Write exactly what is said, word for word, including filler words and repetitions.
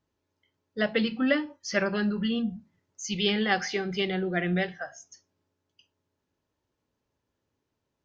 La película se rodó en Dublín, si bien la acción tiene lugar en Belfast.